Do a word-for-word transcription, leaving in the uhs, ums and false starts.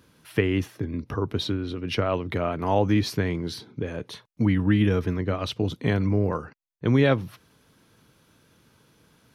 faith and purposes of a child of God and all these things that we read of in the Gospels and more. And we have